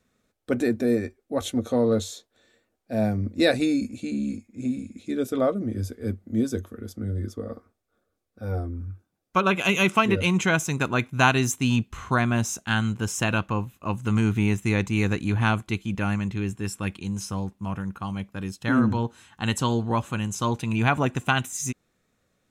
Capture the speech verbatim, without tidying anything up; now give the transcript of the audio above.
but the, the whatchamacallit, um, yeah, he he he he does a lot of music uh, music for this movie as well. Um, but like, I, I find yeah. it interesting that like that is the premise and the setup of, of the movie is the idea that you have Dickie Diamond, who is this like insult modern comic that is terrible, mm. and it's all rough and insulting, and you have like the fantasy